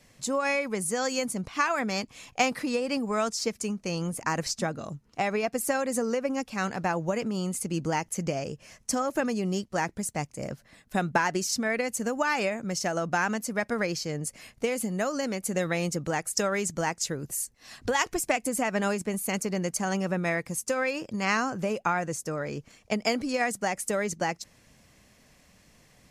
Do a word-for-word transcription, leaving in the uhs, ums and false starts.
joy, resilience, empowerment, and creating world-shifting things out of struggle. Every episode is a living account about what it means to be Black today, told from a unique Black perspective. From Bobby Shmurda to The Wire, Michelle Obama to reparations, there's no limit to the range of Black stories, Black truths. Black perspectives haven't always been centered in the telling of America's story. Now they are the story. In N P R's Black Stories, Black